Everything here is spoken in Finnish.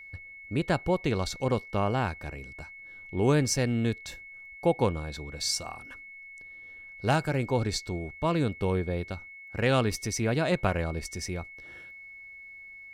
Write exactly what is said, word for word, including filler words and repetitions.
Mitä potilas odottaa lääkäriltä? Luen sen nyt kokonaisuudessaan. Lääkärin kohdistuu paljon toiveita, realistisia ja epärealistisia.